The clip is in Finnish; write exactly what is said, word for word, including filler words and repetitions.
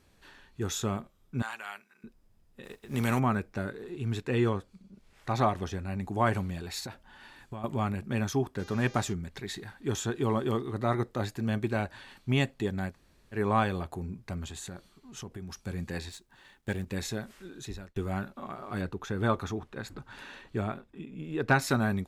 jossa nähdään nimenomaan, että ihmiset ei ole tasa-arvoisia näin niin kuin vaihdon mielessä, vaan että meidän suhteet on epäsymmetrisiä, jossa, jolla, joka tarkoittaa sitten, että meidän pitää miettiä näitä eri lailla kuin tämmöisessä sopimusperinteessä perinteessä sisältyvään ajatukseen velkasuhteesta. Ja, ja tässä näin niin